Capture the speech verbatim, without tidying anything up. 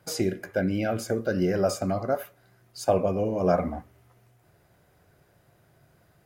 Al circ tenia el seu taller l'escenògraf Salvador Alarma.